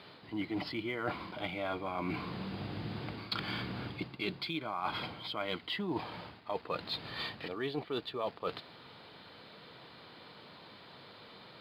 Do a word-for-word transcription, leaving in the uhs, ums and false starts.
And you can see here I have um, it, it teed off, so I have two outputs. And the reason for the two outputs